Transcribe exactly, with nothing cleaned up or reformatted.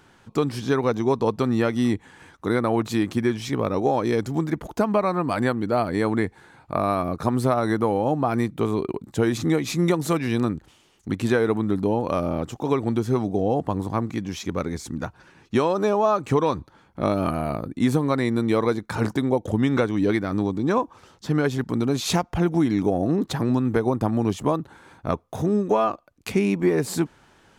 어떤 주제로 가지고 또 어떤 이야기 거리가 나올지 기대해 주시기 바라고. 예, 두 분들이 폭탄 발언을 많이 합니다. 예, 우리 아, 감사하게도 많이 또 저희 신경 신경 써주시는 우리 기자 여러분들도 아, 촉각을 곤두 세우고 방송 함께해 주시기 바라겠습니다. 연애와 결혼, 아, 이성 간에 있는 여러 가지 갈등과 고민 가지고 이야기 나누거든요. 참여하실 분들은 샵 팔구일공, 장문 백 원, 단문 오십 원, 아, 콩과 케이비에스